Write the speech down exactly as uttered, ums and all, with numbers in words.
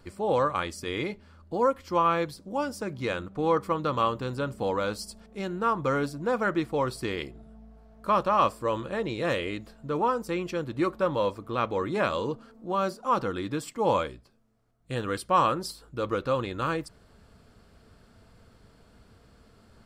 Therefore, I say, orc tribes once again poured from the mountains and forests in numbers never before seen. Cut off from any aid, the once ancient dukedom of Glaboriel was utterly destroyed. In response, the Bretonnian knights